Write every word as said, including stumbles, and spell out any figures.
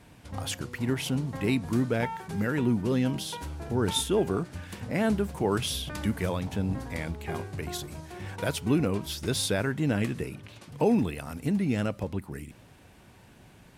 Oscar Peterson, Dave Brubeck, Mary Lou Williams, Horace Silver, and, of course, Duke Ellington and Count Basie. That's Blue Notes this Saturday night at eight, only on Indiana Public Radio.